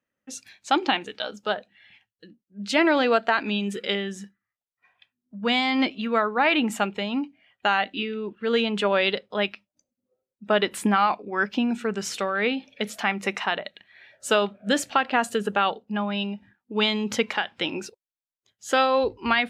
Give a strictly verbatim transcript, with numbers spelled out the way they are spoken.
Sometimes it does, but generally what that means is when you are writing something that you really enjoyed, like, but it's not working for the story, it's time to cut it. So this podcast is about knowing when to cut things. So my